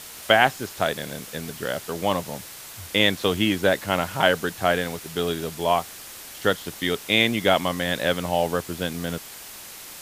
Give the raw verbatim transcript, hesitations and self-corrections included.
fastest tight end in, in the draft, or one of them. And so he's that kind of hybrid tight end with the ability to block, stretch the field. And you got my man Evan Hall representing Minnesota.